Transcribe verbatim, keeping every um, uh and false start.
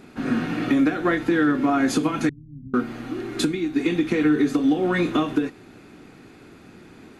And that right there by Savante, to me, the indicator is the lowering of the